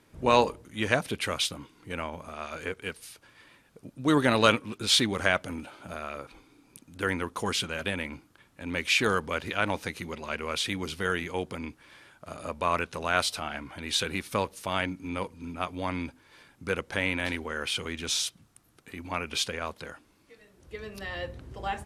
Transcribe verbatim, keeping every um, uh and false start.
Well, you have to trust them. You know, uh, if, if we were going to let see what happened uh, during the course of that inning and make sure, but he, I don't think he would lie to us. He was very open uh, about it the last time, and he said he felt fine, no, not one bit of pain anywhere, so he just he wanted to stay out there. Given, given that the last